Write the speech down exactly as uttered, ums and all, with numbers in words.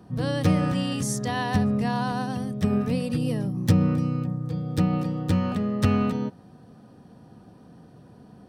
but at least I've got the radio.